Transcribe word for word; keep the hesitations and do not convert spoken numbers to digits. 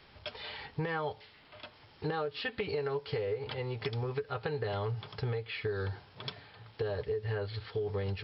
Now, now it should be in okay, and you can move it up and down to make sure that it has the full range